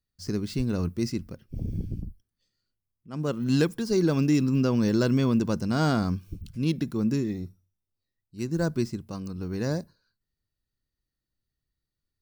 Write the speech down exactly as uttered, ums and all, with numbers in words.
சில விஷயங்களை அவர் பேசியிருப்பார். நம்ம லெஃப்ட் சைடில் வந்து இருந்தவங்க எல்லாருமே வந்து பார்த்தோன்னா நீட்டுக்கு வந்து எதிராக பேசியிருப்பாங்கள விட